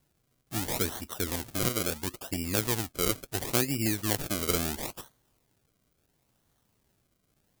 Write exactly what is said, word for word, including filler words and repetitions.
Il s'agit présentement de la doctrine majoritaire au sein du mouvement souverainiste.